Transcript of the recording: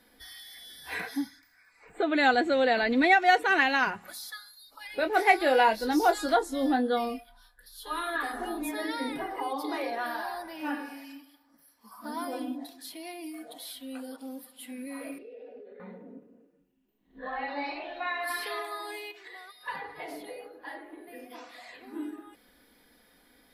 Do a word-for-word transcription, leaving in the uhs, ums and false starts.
受不了了，受不了了！你们要不要上来了？不要泡太久了，只能泡十到十五分钟。哇，这里面的景色好美啊！我来啦！